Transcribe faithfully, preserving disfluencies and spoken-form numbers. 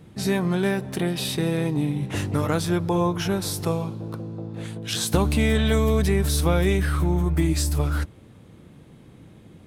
землетрясений. Но разве Бог жесток? Жестокие люди в своих убийствах.